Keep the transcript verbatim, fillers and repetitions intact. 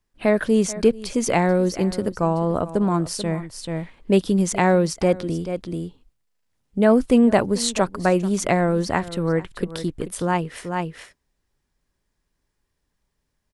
Heracles dipped his arrows into the gall of the monster, making his arrows deadly. No thing that was struck by these arrows afterward could keep its life.